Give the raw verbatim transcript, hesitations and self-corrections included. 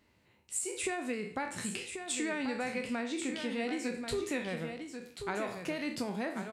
Si tu avais, Patrick, si tu, avais, tu as Patrick, une baguette magique qui réalise tous tes rêves. Alors, quel est ton rêve ?